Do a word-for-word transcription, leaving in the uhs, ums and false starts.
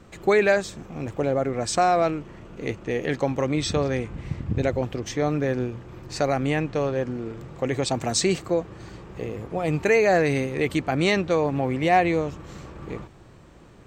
Escuelas, la escuela del barrio Razábal, este, el compromiso de, de la construcción del cerramiento del Colegio San Francisco, eh, entrega de, de equipamientos mobiliarios. Eh,